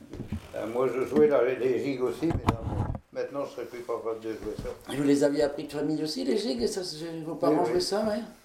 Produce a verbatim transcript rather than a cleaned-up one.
Euh, moi je jouais là, les gigs aussi, mais là, maintenant je ne serais plus capable de jouer ça. Et vous les aviez appris de famille aussi, les gigs? Ça, vos parents jouaient ça, ouais?